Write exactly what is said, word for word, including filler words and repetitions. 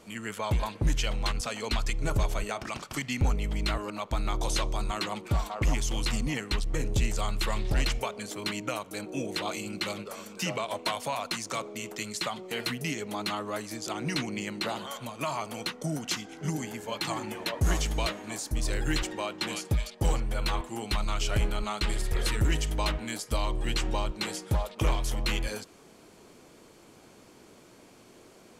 Ni river bank, me German Siomatic never fire blank. For the money we na run up and na cuss up and na ramp. Pesos, dineros, Benjis and Frank. Rich partners for me dog them over England. Tiba up a forties got the thing stamp. Every day man a rises a new name brand. Milano, Gucci, Louis Vuitton. Rich badness, me say rich badness. Gun them a crew man a shine and a glitz. Say rich badness dog, rich badness. Clocks with the S.